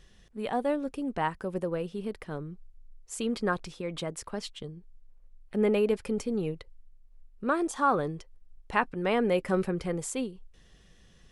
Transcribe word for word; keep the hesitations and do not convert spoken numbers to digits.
The other, looking back over the way he had come, seemed not to hear Jed's question, and the native continued, "Mine's Holland. Pap and Mam, they come from Tennessee."